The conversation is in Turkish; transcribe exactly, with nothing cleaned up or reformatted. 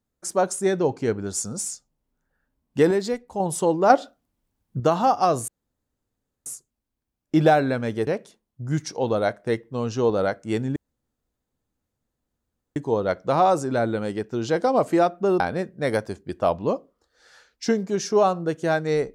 Xbox diye de okuyabilirsiniz. Gelecek konsollar daha az ilerleme gerek. Güç olarak, teknoloji olarak, yenilik olarak daha az ilerleme getirecek ama fiyatları yani negatif bir tablo. Çünkü şu andaki hani